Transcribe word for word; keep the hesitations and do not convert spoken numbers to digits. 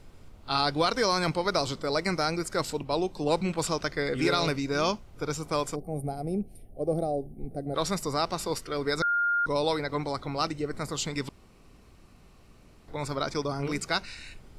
A Guardiola o ňom povedal, že to je legenda anglického futbalu. Klopp mu poslal také virálne video, ktoré sa stalo celkom známym. Odohral takmer osemsto zápasov, strelil viac gólov, inak on bol ako mladý devätnásťročný, potom sa vrátil do Anglicka.